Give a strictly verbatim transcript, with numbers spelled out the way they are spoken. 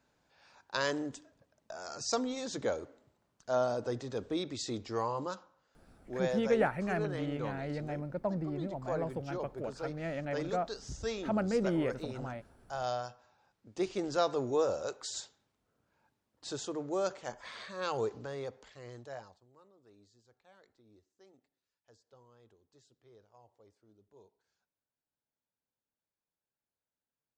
And uh, some years ago, uh, they did a B B C drama. คือพี่ก็อยากให้งานมันดีไงยังไงมันก็ต้องดีนึกออกไหมเราส่งงานประกวดครั้งนี้ยังไงมันก็ถ้ามันไม่ดีจะส่งทำไม Dickens' other works to sort of work out how it may have panned out. And one of these is a character you think has died or disappeared halfway through the book.